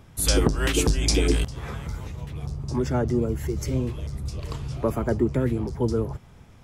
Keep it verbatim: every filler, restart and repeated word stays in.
I'm gonna try to do like fifteen, but if I can do thirty, I'm gonna pull it off.